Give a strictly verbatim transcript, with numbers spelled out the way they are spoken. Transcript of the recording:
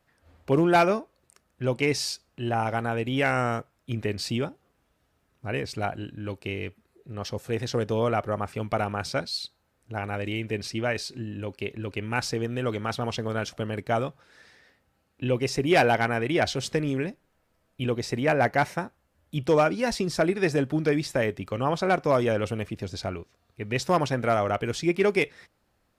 Por un lado, lo que es la ganadería intensiva, ¿vale? Es la, lo que nos ofrece sobre todo la programación para masas. La ganadería intensiva es lo que, lo que más se vende, lo que más vamos a encontrar en el supermercado. Lo que sería la ganadería sostenible y lo que sería la caza, y todavía sin salir desde el punto de vista ético. No vamos a hablar todavía de los beneficios de salud. De esto vamos a entrar ahora, pero sí que quiero que